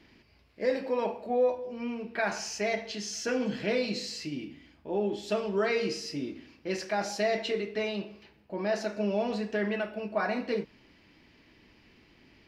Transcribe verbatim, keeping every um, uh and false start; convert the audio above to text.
Ele colocou um cassete Sunrace, ou Sunrace. Esse cassete ele tem, começa com onze e termina com quarenta e